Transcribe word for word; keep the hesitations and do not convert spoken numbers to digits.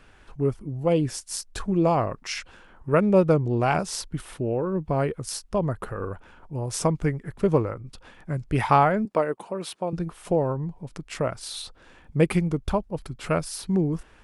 with waists too large. Render them less before by a stomacher or something equivalent, and behind by a corresponding form of the tress, making the top of the tress smooth